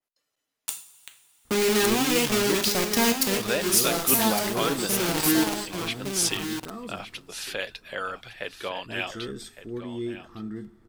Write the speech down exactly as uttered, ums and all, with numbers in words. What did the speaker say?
That's a good luck omen. Englishmen said after the fat Arab had gone out. Had gone out.